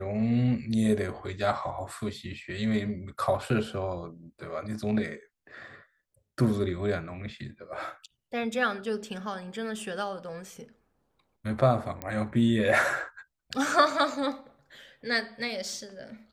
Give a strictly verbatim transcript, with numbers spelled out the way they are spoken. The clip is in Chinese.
容你也得回家好好复习学，因为考试的时候，对吧？你总得肚子里有点东西，对吧？但是这样就挺好的，你真的学到了东西。没办法嘛，要毕业。那那也是的。